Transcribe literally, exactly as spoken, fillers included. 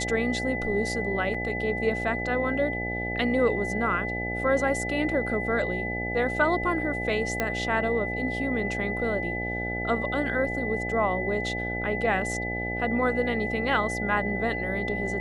strangely pellucid light that gave the effect, I wondered? I knew it was not, for as I scanned her covertly, there fell upon her face that shadow of inhuman tranquility, of unearthly withdrawal which, I guessed, had more than anything else maddened Ventnor into his